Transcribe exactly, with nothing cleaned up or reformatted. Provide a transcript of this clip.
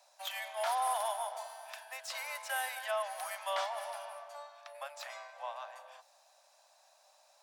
住我，你此際又回眸，問情懷。